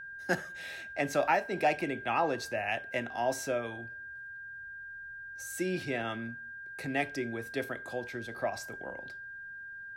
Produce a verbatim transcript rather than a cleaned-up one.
And so I think I can acknowledge that and also see him connecting with different cultures across the world.